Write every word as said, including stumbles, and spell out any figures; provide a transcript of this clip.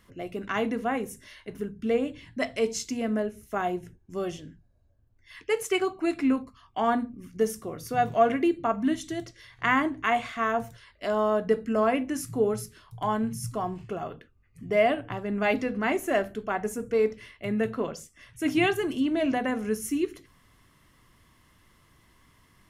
Like an iDevice, it will play the H T M L five version. Let's take a quick look on this course. So I've already published it and I have uh, deployed this course on SCORM Cloud. There, I've invited myself to participate in the course. So here's an email that I've received.